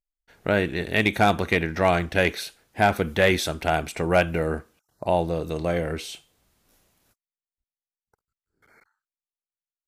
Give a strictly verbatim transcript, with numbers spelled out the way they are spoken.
Right, any complicated drawing takes half a day sometimes to render all the, the layers.